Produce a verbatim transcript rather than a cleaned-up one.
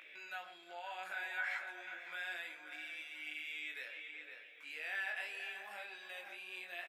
إن الله يحكم ما يريد. يا أيها الذين